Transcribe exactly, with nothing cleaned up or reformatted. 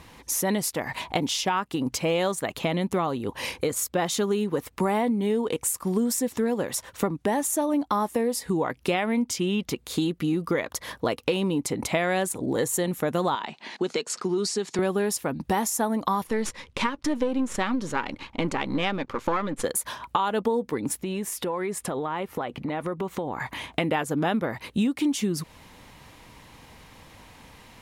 Sinister and shocking tales that can enthrall you, especially with brand new exclusive thrillers from best-selling authors who are guaranteed to keep you gripped, like Amy Tintera's Listen for the Lie. With exclusive thrillers from best-selling authors, captivating sound design, and dynamic performances, Audible brings these stories to life like never before. And as a member, you can choose